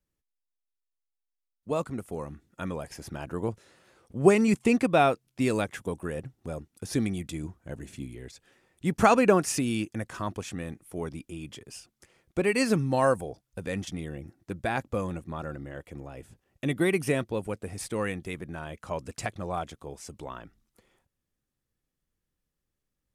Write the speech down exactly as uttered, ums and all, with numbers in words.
Welcome to Forum. I'm Alexis Madrigal. When you think about the electrical grid, well, assuming you do every few years, you probably don't see an accomplishment for the ages. But it is a marvel of engineering, the backbone of modern American life, and a great example of what the historian David Nye called the technological sublime.